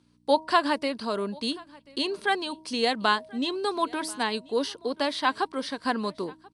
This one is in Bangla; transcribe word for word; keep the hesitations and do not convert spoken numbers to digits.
পক্ষাঘাতের ধরনটি ইনফ্রানিউক্লিয়ার বা নিম্ন মোটর স্নায়ুকোষ ও তার শাখা প্রশাখার মতো।